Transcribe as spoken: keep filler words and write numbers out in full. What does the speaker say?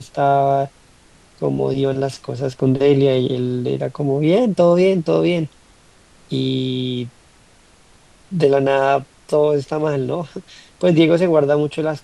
estaba cómo iban las cosas con Delia y él era como bien, todo bien, todo bien. Y de la nada todo está mal, ¿no? Pues Diego se guarda mucho las